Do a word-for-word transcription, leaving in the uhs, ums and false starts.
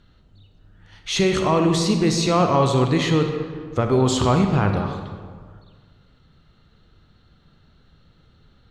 شیخ آلوسی بسیار آزرده شد و به عذرخواهی پرداخت.